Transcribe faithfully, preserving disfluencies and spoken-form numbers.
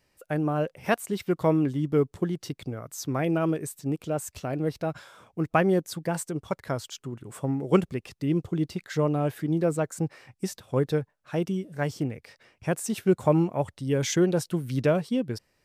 Einmal herzlich willkommen, liebe Politik-Nerds. Mein Name ist Niklas Kleinwächter und bei mir zu Gast im Podcast-Studio vom Rundblick, dem Politikjournal für Niedersachsen, ist heute Heidi Reichinek. Herzlich willkommen auch dir. Schön, dass du wieder hier bist.